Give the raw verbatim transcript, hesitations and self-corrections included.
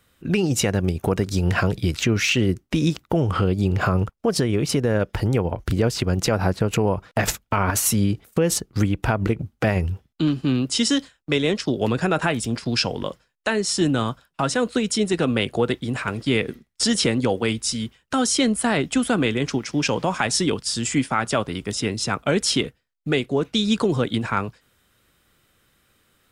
另一家的美国的银行，也就是第一共和银行，或者有一些的朋友、哦、比较喜欢叫它叫做 F R C First Republic Bank。 嗯哼，其实美联储我们看到它已经出手了，但是呢好像最近这个美国的银行业之前有危机，到现在就算美联储出手都还是有持续发酵的一个现象。而且美国第一共和银行